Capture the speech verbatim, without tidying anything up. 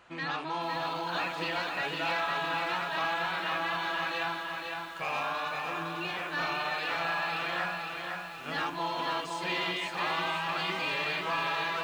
नमो अखिल कल्याणकारणाय कारुण्यकायाय नमो Shri